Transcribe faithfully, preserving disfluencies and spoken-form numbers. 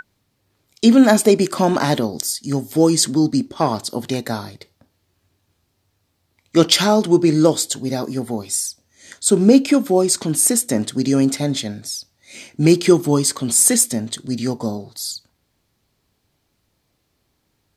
Even as they become adults, your voice will be part of their guide. Your child will be lost without your voice. So make your voice consistent with your intentions. Make your voice consistent with your goals.